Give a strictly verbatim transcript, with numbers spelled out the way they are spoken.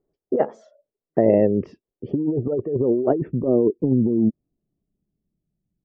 Yes. And he was like, there's a lifeboat in the